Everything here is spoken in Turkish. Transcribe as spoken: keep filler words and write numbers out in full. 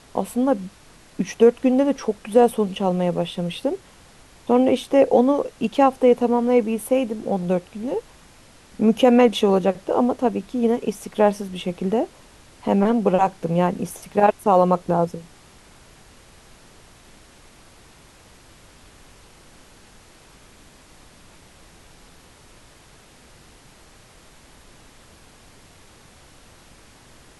Aslında üç dört günde de çok güzel sonuç almaya başlamıştım. Sonra işte onu iki haftaya tamamlayabilseydim on dört günü mükemmel bir şey olacaktı ama tabii ki yine istikrarsız bir şekilde hemen bıraktım. Yani istikrar sağlamak lazım.